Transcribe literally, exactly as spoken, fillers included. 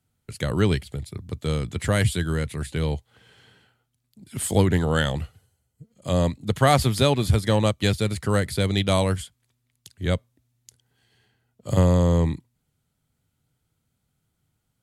It's got really expensive, but the, the trash cigarettes are still floating around. Um, the price of Zeldas has gone up. Yes, that is correct. seventy dollars. Yep. Um,